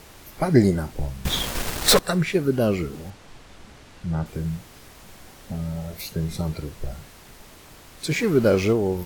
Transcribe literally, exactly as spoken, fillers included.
wpadli na pomysł, co tam się wydarzyło na tym, w tym Saint-Tropez. Co się wydarzyło